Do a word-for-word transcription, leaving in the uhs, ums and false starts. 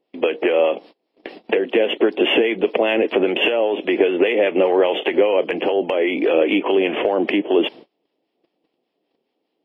but uh, they're desperate to save the planet for themselves because they have nowhere else to go. I've been told by uh, equally informed people as